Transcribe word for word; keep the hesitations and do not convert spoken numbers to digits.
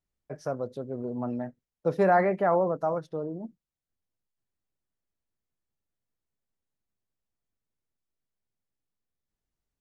अक्सर बच्चों के मन में। तो फिर आगे क्या हुआ बताओ स्टोरी में।